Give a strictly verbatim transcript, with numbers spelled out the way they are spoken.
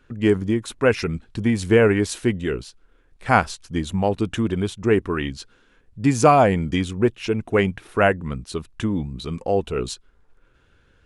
give the expression to these various figures, cast these multitudinous draperies, design these rich and quaint fragments of tombs and altars.